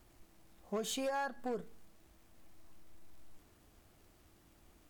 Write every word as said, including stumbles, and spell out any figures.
Hoshiarpur.